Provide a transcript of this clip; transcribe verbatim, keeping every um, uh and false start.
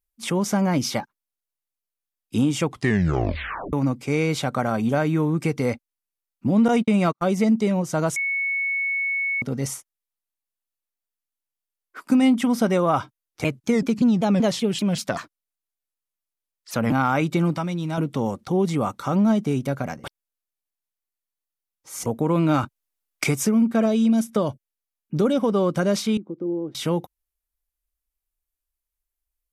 調査会社。飲食店の経営者から依頼を受けて、問題点や改善点を探すことです。覆面調査では徹底的にダメ出しをしました。それが相手のためになると当時は考えていたからです。ところが、結論から言いますと、どれほど正しいことを証拠